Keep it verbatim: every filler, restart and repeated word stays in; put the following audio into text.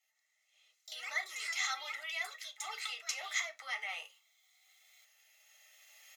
কিমান মিঠা মধুৰিআম মই কেতিয়াও খাই পোৱা নাই